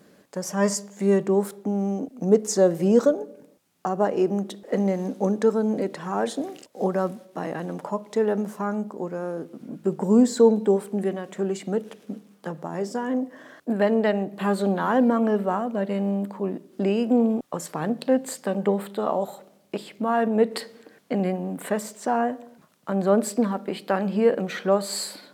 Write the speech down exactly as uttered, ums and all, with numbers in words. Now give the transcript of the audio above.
Das heißt, wir durften mit servieren, aber eben in den unteren Etagen oder bei einem Cocktailempfang oder Begrüßung durften wir natürlich mit dabei sein. Wenn denn Personalmangel war bei den Kollegen aus Wandlitz, dann durfte auch ich mal mit in den Festsaal. Ansonsten habe ich dann hier im Schloss